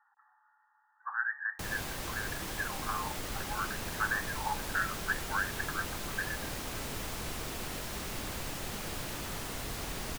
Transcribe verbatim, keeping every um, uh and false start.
Other executives include Jill Ho, former Chief Financial Officer of Freeport Group Limited.